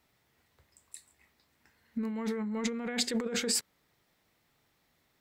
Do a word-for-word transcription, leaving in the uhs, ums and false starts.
Ну, може, може нарешті буде щось